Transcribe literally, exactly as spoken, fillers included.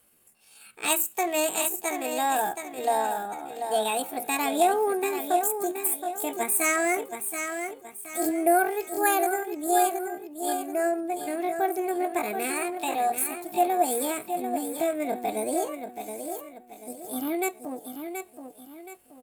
Eso también, eso también lo, lo llegué a disfrutar. Había una Fox Kids que pasaba y no recuerdo bien el nombre, no recuerdo el nombre para nada, pero sé que yo lo veía, lo veía, me lo perdía, me lo perdía, me lo perdía. Era una, era una, era una